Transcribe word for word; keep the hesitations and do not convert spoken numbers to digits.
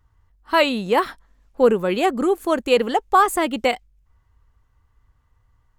ஹைய்யா, ஒரு வழியா group four தேர்வுல பாஸ் ஆகிட்டேன்.